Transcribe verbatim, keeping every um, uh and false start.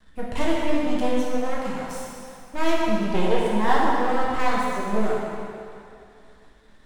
Your pedigree begins in the workhouse. Life can be dated from all the royal palaces of Europe.